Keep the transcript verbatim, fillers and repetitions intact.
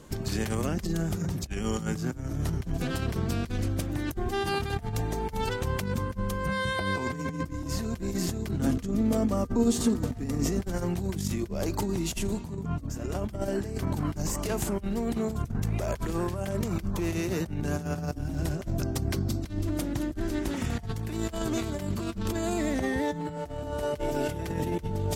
जेवा जा जेवा जा bizu bizu natuma mabusu penzi langu siwahi kuishuku salamu aleikum nasikia fununu bado wanipenda pia mimi nakupenda